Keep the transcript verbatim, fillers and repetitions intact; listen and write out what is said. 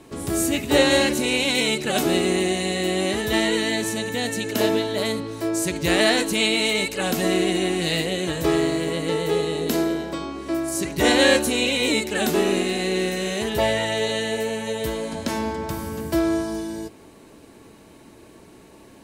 سجدتي قبل سجدتي قبل سجدتي قبل سجدتي قبل